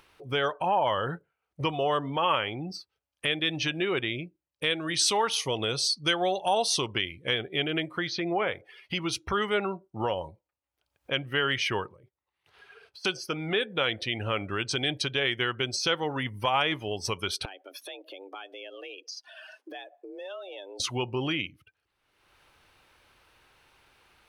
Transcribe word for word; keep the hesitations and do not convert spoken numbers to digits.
there are, the more minds and ingenuity and resourcefulness there will also be, and in an increasing way. He was proven wrong, and very shortly. Since the mid nineteen hundreds and in today, there have been several revivals of this type of thinking by the elites that millions will believe.